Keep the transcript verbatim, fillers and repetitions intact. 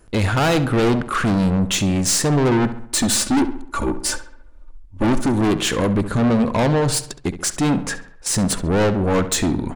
a high-grade cream cheese similar to Slootcoats, both of which are becoming almost extinct since World War Two.